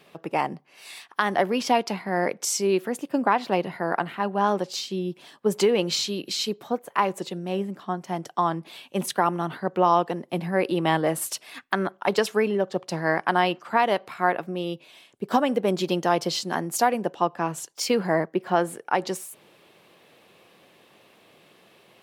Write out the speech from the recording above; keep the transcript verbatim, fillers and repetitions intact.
up again. And I reached out to her to firstly congratulate her on how well that she was doing. She she puts out such amazing content on Instagram and on her blog and in her email list. And I just really looked up to her, and I credit part of me becoming the binge eating dietitian and starting the podcast to her, because I just